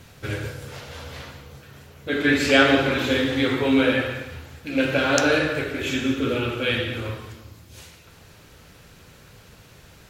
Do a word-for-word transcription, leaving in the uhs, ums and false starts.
Noi pensiamo per esempio come il Natale è preceduto dall'Avvento.